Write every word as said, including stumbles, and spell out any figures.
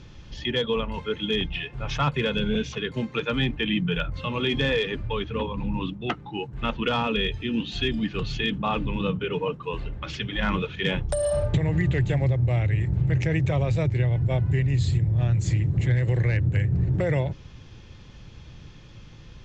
si regolano per legge. La satira deve essere completamente libera. Sono le idee che poi trovano uno sbocco naturale e un seguito se valgono davvero qualcosa. Massimiliano da Firenze. Sono Vito e chiamo da Bari. Per carità, la satira va benissimo, anzi ce ne vorrebbe, però